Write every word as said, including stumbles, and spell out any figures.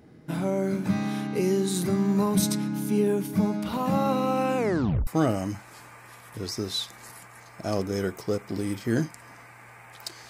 Her is the most fearful part. From is this alligator clip lead here.